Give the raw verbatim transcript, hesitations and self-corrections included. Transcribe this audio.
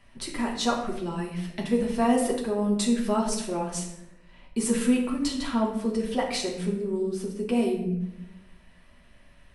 To catch up with life and with affairs that go on too fast for us is a frequent and harmful deflection from the rules of the game.